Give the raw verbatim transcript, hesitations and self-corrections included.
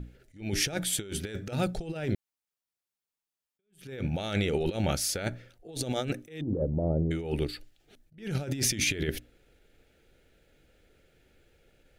Yumuşak sözle daha kolay mı? Sözle mani olamazsa o zaman elle mani olur. Bir hadis-i şerif.